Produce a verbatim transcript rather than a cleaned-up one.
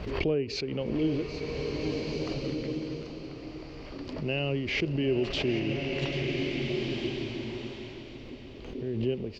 place so you don't lose it. Now you should be able to very gently